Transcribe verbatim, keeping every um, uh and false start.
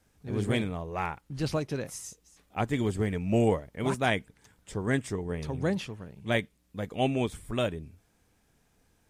It, it was, was raining, raining a lot. Just like today. I think it was raining more. It what? was like torrential rain. Torrential rain. Like like almost flooding.